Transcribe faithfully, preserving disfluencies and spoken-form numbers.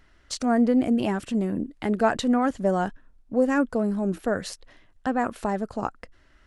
to London in the afternoon and got to North Villa, without going home first, about five o'clock.